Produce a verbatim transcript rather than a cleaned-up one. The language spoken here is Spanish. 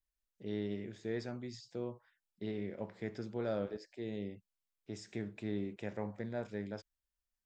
Eh, ¿ustedes han visto eh, objetos voladores que, que, es- que, que, que rompen las reglas?